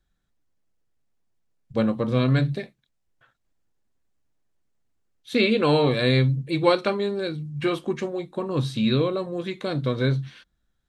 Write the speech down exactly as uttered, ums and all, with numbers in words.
Bueno, personalmente, sí, no, eh, igual también es- yo escucho muy conocido la música, entonces